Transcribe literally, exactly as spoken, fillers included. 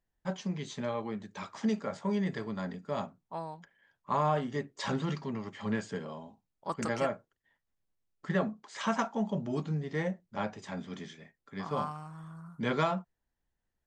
사춘기 지나가고 이제 다 크니까 성인이 되고 나니까 어, 아, 이게 잔소리꾼으로 변했어요. 그 어떻게, 내가 그냥 사사건건 모든 일에 나한테 잔소리를 해. 그래서 아, 내가